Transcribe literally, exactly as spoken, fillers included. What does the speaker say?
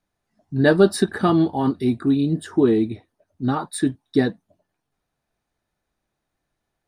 Never to come on a green twig, not to get